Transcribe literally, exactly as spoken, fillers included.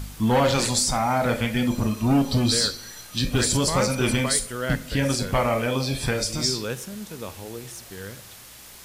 lojas no Saara vendendo produtos, de pessoas fazendo eventos pequenos e paralelos e festas.